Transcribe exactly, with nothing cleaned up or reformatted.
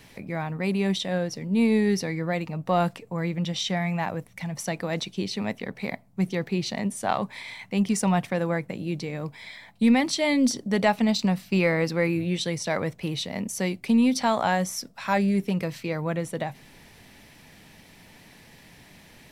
you're on radio shows or news, or you're writing a book, or even just sharing that with kind of psychoeducation with your par- with your patients. So thank you so much for the work that you do. You mentioned the definition of fear is where you usually start with patients. So can you tell us how you think of fear? What is the definition?